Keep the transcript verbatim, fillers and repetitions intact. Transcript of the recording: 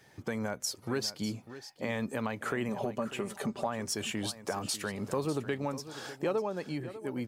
Thing that's risky, and am I creating a whole bunch of compliance issues downstream? Those are the big ones. The other one that you that we